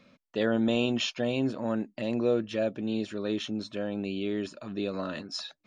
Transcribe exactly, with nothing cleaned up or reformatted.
There remained strains on Anglo-Japanese relations during the years of the alliance.